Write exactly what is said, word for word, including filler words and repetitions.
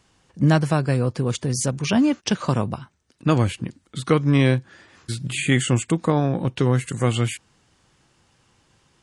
Nadwaga i otyłość to jest zaburzenie czy choroba? No właśnie. Zgodnie z dzisiejszą sztuką otyłość uważa się